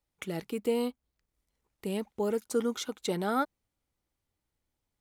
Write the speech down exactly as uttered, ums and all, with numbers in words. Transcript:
म्हटल्यार कितें? तें परत चलूंक शकचें ना?